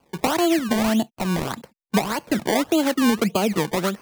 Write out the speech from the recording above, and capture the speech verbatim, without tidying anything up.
I thought I was born a month, but I can also help you make a budget that works